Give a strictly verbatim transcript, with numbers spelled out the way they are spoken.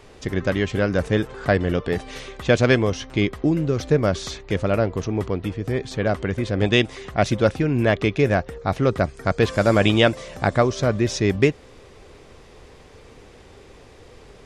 secretario xeral de Acel, Jaime López. Xa sabemos que un dos temas que falarán co sumo pontífice será precisamente a situación na que queda a flota a pesca da Mariña a causa dese veto